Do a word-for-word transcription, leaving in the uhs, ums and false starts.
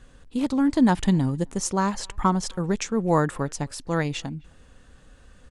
He had learned enough to know that this last promised a rich reward for its exploration.